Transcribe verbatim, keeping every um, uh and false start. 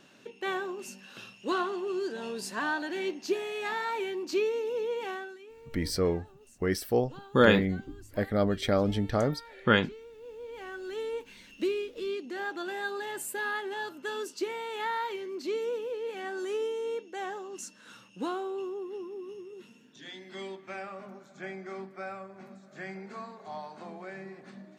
bells. Whoa, those holiday J I N G L E be so wasteful right. during economic challenging times. Right. B E L L S, I love those J I N G L E bells. Whoa. Jingle bells, jingle bells, jingle all the way.